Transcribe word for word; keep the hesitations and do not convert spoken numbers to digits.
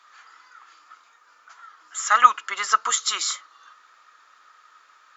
салют перезапустись